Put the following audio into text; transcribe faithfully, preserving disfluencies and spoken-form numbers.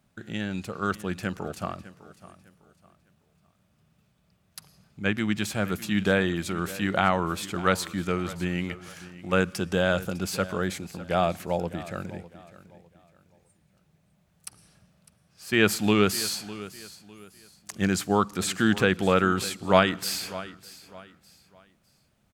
into earthly temporal time. Maybe we just have a few days or a few hours to rescue those being led to death and to separation from God for all of eternity. C S Lewis, in his work, The Screwtape Letters, writes,